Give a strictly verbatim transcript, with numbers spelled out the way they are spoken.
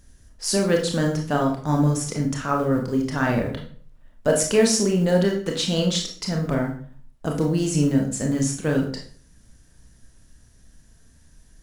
Sir Richmond felt almost intolerably tired, but scarcely noted the changed timbre of the wheezy notes in his throat.